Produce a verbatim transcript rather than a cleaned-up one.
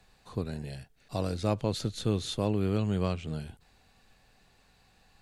chorenie. Ale zápal srdcového svalu je veľmi vážne.